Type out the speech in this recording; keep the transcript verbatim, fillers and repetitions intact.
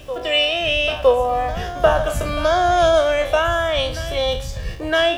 Three, four, buckle some more, five, six, nine.